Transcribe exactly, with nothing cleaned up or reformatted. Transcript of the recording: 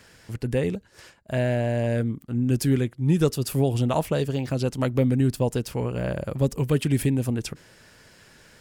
over te delen. Uh, natuurlijk niet dat we het vervolgens in de aflevering gaan zetten, maar ik ben benieuwd wat dit voor uh, wat, wat jullie vinden van dit soort.